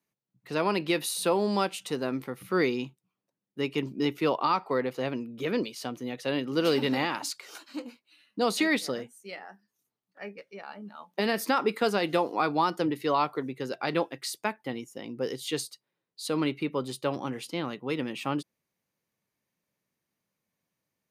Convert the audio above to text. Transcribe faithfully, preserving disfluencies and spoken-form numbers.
because I want to give so much to them for free. They can they feel awkward if they haven't given me something yet, because I literally didn't ask. No, seriously. Guess, yeah. I get, yeah, I know. And it's not because I don't I want them to feel awkward because I don't expect anything, but it's just so many people just don't understand. Like, wait a minute, Sean just